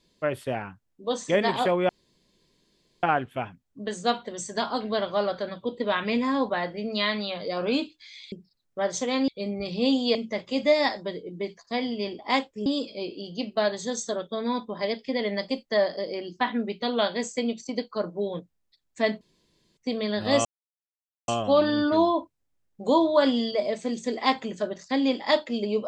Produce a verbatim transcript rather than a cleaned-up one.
ربع ساعة. بص كأنك ده شوية على الفحم. بالظبط، بس ده اكبر غلط انا كنت بعملها، وبعدين يعني قريت بعد شويه يعني ان هي انت كده ب- بتخلي الاكل يجيب بعد شويه سرطانات وحاجات كده، لانك انت الفحم بيطلع غاز ثاني اكسيد الكربون، فانت من الغاز اه اه ممكن. كله جوه ال- في في الاكل، فبتخلي الاكل يبقى